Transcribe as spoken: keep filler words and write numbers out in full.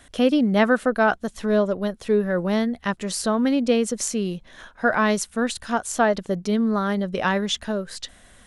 Katie never forgot the thrill that went through her when, after so many days of sea, her eyes first caught sight of the dim line of the Irish coast.